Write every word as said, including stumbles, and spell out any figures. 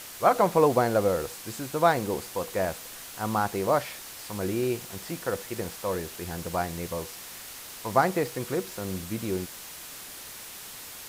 Welcome fellow wine lovers, this is the Wine Ghost podcast. I'm Mate Vash, sommelier and seeker of hidden stories behind the wine labels. For wine tasting clips and video